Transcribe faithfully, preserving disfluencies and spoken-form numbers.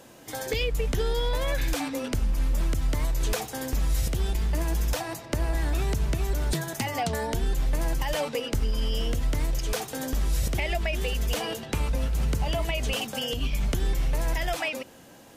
Babyku. Hello. Hello, baby. Hello, my baby. Hello, my baby. Hello, my baby.